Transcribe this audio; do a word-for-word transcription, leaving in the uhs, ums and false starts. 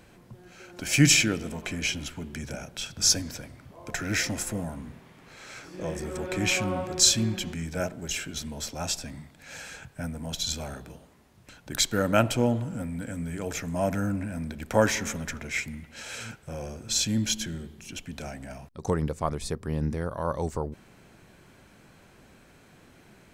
The future of the vocations would be that, the same thing, the traditional form of the vocation would seem to be that which is the most lasting and the most desirable. The experimental and, and the ultra-modern and the departure from the tradition uh, seems to just be dying out. According to Father Cyprian, there are over